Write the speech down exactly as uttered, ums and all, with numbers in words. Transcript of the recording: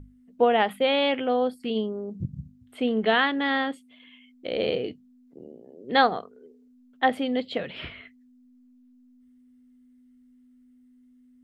por hacerlo, sin, sin ganas. eh, no, así no es chévere.